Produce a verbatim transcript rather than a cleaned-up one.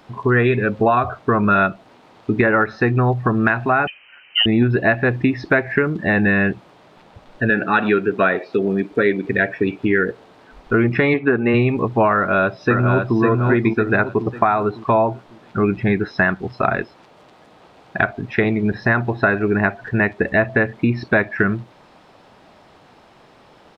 create a block from uh, to get our signal from MATLAB. We use the F F T spectrum and then and an audio device, so when we play we could actually hear it. So we're going to change the name of our uh, signal uh, to row three because that's what the file is called, and we're going to change the sample size. After changing the sample size, we're going to have to connect the F F T spectrum